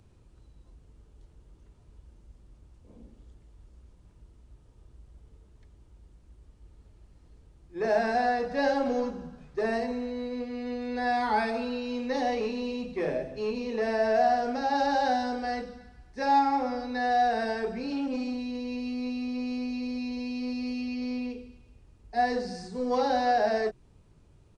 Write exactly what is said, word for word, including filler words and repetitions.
لا تمدن عينيك إلى ما متعنا به أزواجا